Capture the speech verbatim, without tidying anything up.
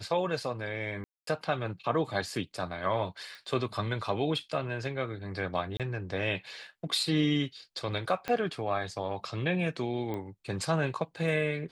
서울에서는 기차 타면 바로 갈 수 있잖아요. 저도 강릉 가보고 싶다는 생각을 굉장히 많이 했는데, 혹시 저는 카페를 좋아해서 강릉에도 괜찮은 카페